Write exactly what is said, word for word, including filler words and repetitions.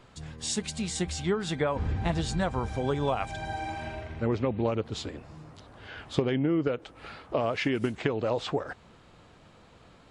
sixty-six years ago and has never fully left. There was no blood at the scene, so they knew that uh, she had been killed elsewhere.